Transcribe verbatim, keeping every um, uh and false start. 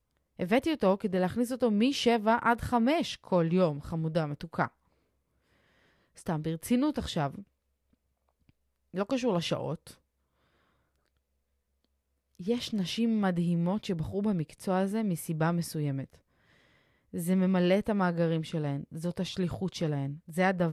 הבאתי אותו כדי להכניס אותו משבע עד חמש כל יום, חמודה מתוקה. סתם ברצינות עכשיו. לא קשור לשעות. יש נשים מדהימות שבחרו במקצוע הזה מסיבה מסוימת. זה ממלא את המאגרים שלהן. זאת השליחות שלהן. זה הדבר